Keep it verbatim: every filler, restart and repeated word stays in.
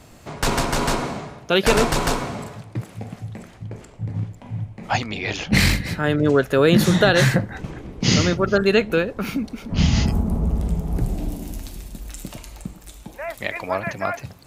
Está a la izquierda. Ay, Miguel. Ay, Miguel, te voy a insultar, eh. No me importa el directo, eh. Mira, como ahora te mate.